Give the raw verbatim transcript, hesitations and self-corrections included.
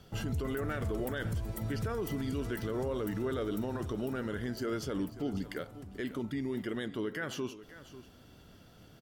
Washington Leonardo Bonet. Estados Unidos declaró a la viruela del mono como una emergencia de salud pública. El continuo incremento de casos